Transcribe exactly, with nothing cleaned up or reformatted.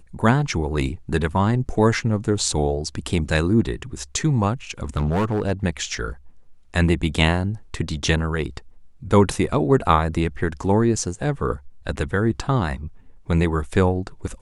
Gradually, the divine portion of their souls became diluted with too much of the mortal admixture, and they began to degenerate. Though to the outward eye they appeared glorious as ever, at the very time when they were filled with